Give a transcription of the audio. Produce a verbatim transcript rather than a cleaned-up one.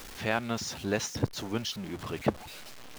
Fairness lässt zu wünschen übrig.